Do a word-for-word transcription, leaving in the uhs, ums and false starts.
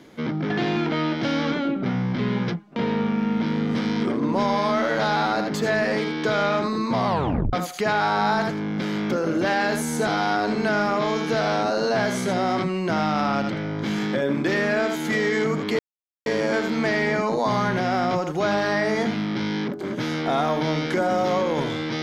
The more I take, the more I've got. The less I know, the less I'm not. And if you give me a worn out way, I won't go.